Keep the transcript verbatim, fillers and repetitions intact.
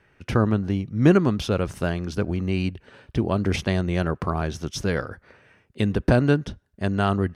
determine the minimum set of things that we need to understand the enterprise that's there. Independent and non